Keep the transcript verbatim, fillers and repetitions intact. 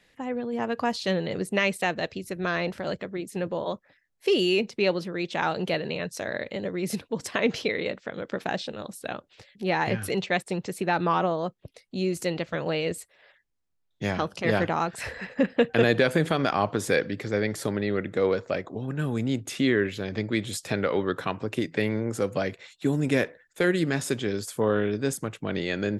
I really have a question. And it was nice to have that peace of mind for like a reasonable fee to be able to reach out and get an answer in a reasonable time period from a professional. So yeah, yeah. it's interesting to see that model used in different ways. Yeah. Healthcare yeah. for dogs. And I definitely found the opposite, because I think so many would go with like, well, no, we need tiers. And I think we just tend to overcomplicate things of like, you only get thirty messages for this much money. And then